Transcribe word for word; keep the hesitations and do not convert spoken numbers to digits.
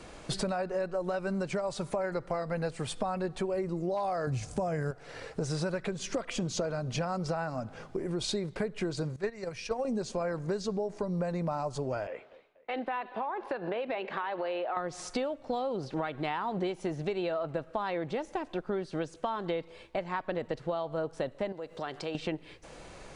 Tonight at eleven, the Charleston Fire Department has responded to a large fire. This is at a construction site on Johns Island. We've received pictures and video showing this fire visible from many miles away. In fact, parts of Maybank Highway are still closed right now. This is video of the fire just after crews responded. It happened at the twelve Oaks at Fenwick Plantation.